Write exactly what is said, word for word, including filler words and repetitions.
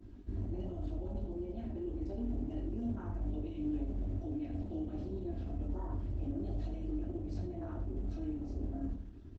แน่นอนครับว่าตรงนี้เนี่ยเป็นโลเคชั่นที่ผมเนี่ยเลือกมากับตัวเองเลยผมเนี่ยโตมาที่นี่นะครับแล้วก็เห็นว่าเนี่ยทะเลตรงนี้โลเคชั่นเนี่ยน่าอยู่ทะเลมันสวยมาก